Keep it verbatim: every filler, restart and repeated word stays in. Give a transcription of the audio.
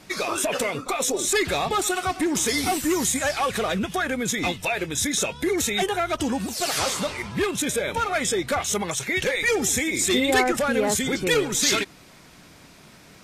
Siga sa trangkaso. Siga, basta naka Pure C. Ang Pure C ay alkaline na vitamin C. Ang vitamin C sa Pure C ay nakakatulong magpalakas ng immune system para maisay ka sa mga sakit. Hey, Pure C. Take your vitamin C with Pure C.